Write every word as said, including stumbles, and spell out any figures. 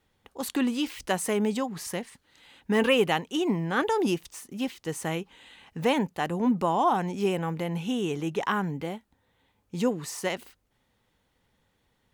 och skulle gifta sig med Josef. Men redan innan de gift, gifte sig väntade hon barn genom den helige ande. Josef